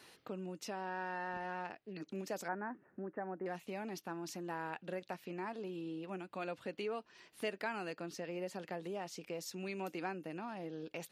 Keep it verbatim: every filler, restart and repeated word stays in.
Con mucha, muchas ganas, mucha motivación. Estamos en la recta final y, bueno, con el objetivo cercano de conseguir esa alcaldía, así que es muy motivante, ¿no? El